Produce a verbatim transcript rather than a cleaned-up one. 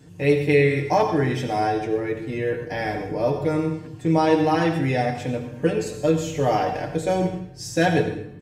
aka Operation iDroid here, and welcome to my live reaction of Prince of Stride, episode seven.